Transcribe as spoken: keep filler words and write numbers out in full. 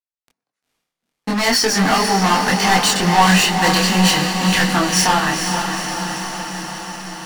The nest is an oval mop attached to marsh and vegetation, entered from the side.